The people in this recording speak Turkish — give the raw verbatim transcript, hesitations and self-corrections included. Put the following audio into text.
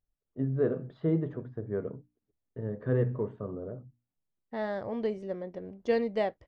İzlerim. Şeyi de çok seviyorum. Ee, Karayip Korsanları. He, onu da izlemedim. Johnny Depp.